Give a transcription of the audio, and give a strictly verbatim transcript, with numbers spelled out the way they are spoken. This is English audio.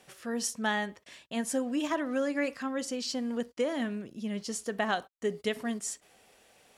first month. And so we had a really great conversation with them, you know, just about the difference